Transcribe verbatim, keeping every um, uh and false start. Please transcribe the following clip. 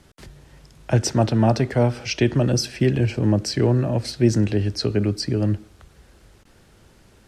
Als Mathematiker versteht man es, viel Information aufs Wesentliche zu reduzieren.